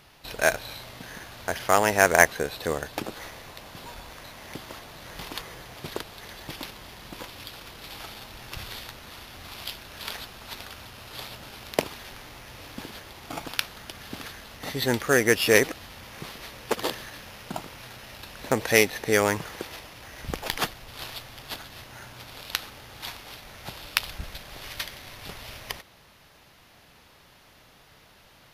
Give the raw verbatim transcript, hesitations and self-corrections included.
S. I finally have access to her. She's in pretty good shape. Some paint's peeling.